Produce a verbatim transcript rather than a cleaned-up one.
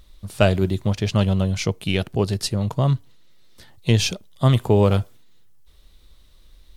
fejlődik most, és nagyon-nagyon sok kiírt pozíciónk van. És amikor